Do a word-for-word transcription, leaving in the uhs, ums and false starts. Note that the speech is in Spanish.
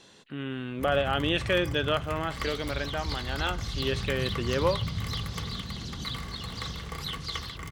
Mm, vale, a mí es que de todas formas creo que me renta mañana si es que te llevo.